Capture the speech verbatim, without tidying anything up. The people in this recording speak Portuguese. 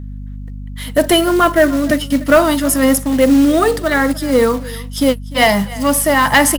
Eu tenho uma pergunta aqui que provavelmente você vai responder muito melhor do que eu, que é, você, assim,